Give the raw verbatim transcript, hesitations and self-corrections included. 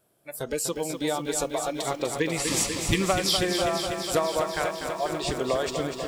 Eine Verbesserung, wir haben deshalb beantragt, dass wenigstens Hinweisschilder, Sauberkeit, ordentliche Beleuchtung